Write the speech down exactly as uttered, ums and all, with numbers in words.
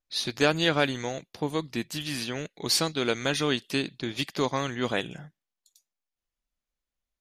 Ce dernier ralliement provoque des divisions au sein de la majorité de Victorin Lurel.